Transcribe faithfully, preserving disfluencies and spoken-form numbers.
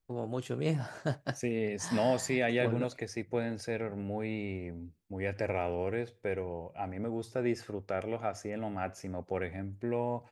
como mucho miedo. Sí, es- no, sí, hay ¿O algunos no? que sí pueden ser muy, muy aterradores, pero a mí me gusta disfrutarlos así en lo máximo. Por ejemplo,